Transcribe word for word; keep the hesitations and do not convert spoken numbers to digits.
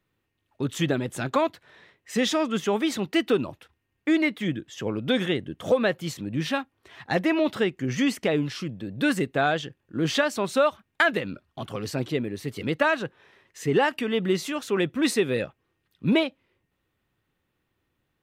Au-dessus d'un mètre cinquante, ses chances de survie sont étonnantes. Une étude sur le degré de traumatisme du chat a démontré que jusqu'à une chute de deux étages, le chat s'en sort indemne. Entre le cinquième et le septième étage, c'est là que les blessures sont les plus sévères. Mais